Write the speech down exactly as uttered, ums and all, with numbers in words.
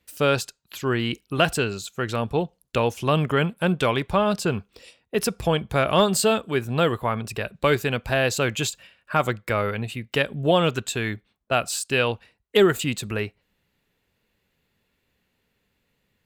first three letters. For example, Dolph Lundgren and Dolly Parton. It's a point per answer with no requirement to get both in a pair, so just have a go. And if you get one of the two, that's still irrefutably